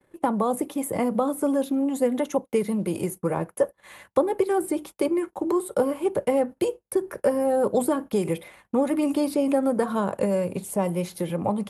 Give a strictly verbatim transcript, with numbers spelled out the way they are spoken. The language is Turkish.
Gerçekten bazı kes eee, bazılarının üzerinde çok derin bir iz bıraktı. Bana biraz Zeki Demirkubuz, eee, hep, eee, bir tık, eee, uzak gelir. Nuri Bilge Ceylan'ı daha, eee, içselleştiririm. Onu